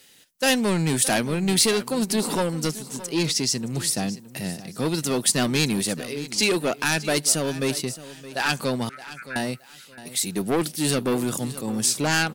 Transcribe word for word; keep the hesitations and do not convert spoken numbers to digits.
Tuinmoedernieuws, tuinmoedernieuws. Ja, dat komt natuurlijk gewoon omdat het het eerste is in de moestuin. Uh, ik hoop dat we ook snel meer nieuws hebben. Ik zie ook wel aardbeidjes al een beetje aankomen. Ik zie de worteltjes al boven de grond komen slaan.